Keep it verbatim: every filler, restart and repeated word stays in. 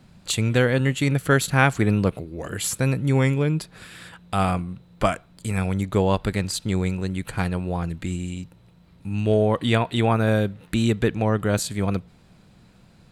their energy in the first half. We didn't look worse than New England. Um, but, you know, when you go up against New England, you kind of want to be more, you know, you want to be a bit more aggressive. You want to